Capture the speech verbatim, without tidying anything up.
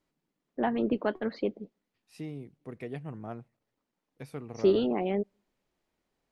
las veinticuatro siete. Sí, porque allá es normal. Eso es lo raro. Sí, allá